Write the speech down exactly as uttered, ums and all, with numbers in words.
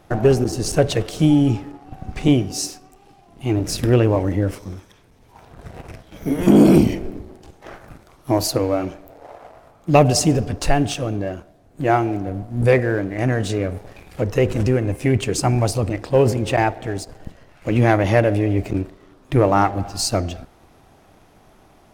Our business is such a key piece, and it's really what we're here for. Also, um, love to see the potential and the young, the vigor and the energy of what they can do in the future. Some of us looking at closing chapters. What you have ahead of you, you can do a lot with this subject.